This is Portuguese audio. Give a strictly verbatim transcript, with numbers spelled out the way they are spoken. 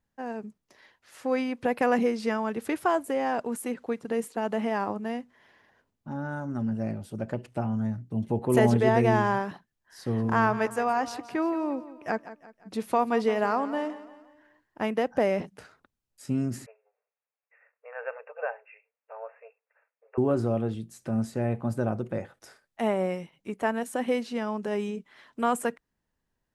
Fui para aquela região ali, fui fazer a- o circuito da Estrada Real, né? Ah, não, mas é, eu sou da capital, né? Tô um pouco Você é de longe daí. B H. Ah, Sou. mas eu acho que o, a- de forma geral, né? Ainda é perto. Sim, sim. Minas é muito grande. Então, assim, duas horas de distância é considerado perto. É, e tá nessa região daí. Nossa,